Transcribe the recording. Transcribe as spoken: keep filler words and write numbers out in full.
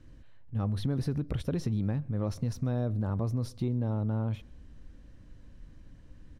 No a musíme vysvětlit, proč tady sedíme. My vlastně jsme v návaznosti na náš